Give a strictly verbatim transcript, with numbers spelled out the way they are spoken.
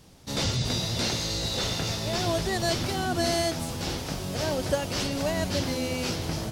And I was in the comments, and I was talking to Anthony.